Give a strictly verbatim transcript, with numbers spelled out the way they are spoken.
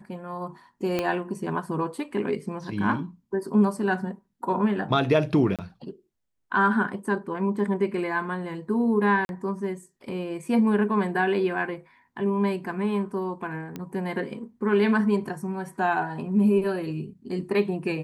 que no te dé algo que se llama soroche, que lo decimos acá, Sí. pues uno se las come. La... Mal de altura. Ajá, exacto. Hay mucha gente que le da mal de altura, entonces eh, sí es muy recomendable llevar eh, algún medicamento para no tener eh, problemas mientras uno está en medio del, del trekking, que